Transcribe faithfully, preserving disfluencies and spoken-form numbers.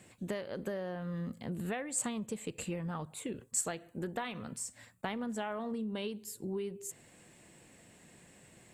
the the um, very scientific here now too. It's like the diamonds. Diamonds are only made with